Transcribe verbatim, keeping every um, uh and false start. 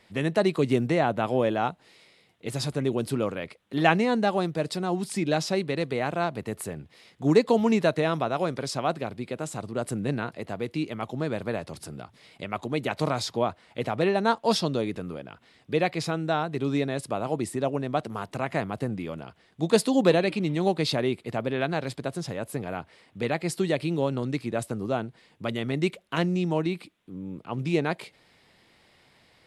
denetariko jendea dagoela, ez esaten digu entzule horrek. Lanean dagoen pertsona utzi lasai bere beharra betetzen. Gure komunitatean badago enpresa bat garbiketa arduratzen dena eta beti emakume berbera etortzen da. Emakume jatorraskoa eta bere lana oso ondo egiten duena. Berak esan da, dirudienez, badago bizilagunen bat matraka ematen diona. Guk ez dugu berarekin inongo kexarik eta bere lana errespetatzen saiatzen gara. Berak ez du jakingo nondik idazten dudan, baina hemendik animorik mm, handienak